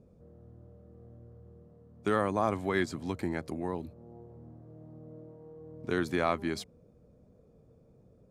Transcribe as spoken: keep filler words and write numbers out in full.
There are a lot of ways of looking at the world. There's the obvious